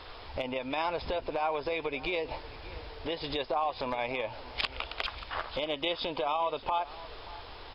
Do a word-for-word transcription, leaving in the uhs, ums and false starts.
and the amount of stuff that I was able to get, this is just awesome right here. In addition to all the pot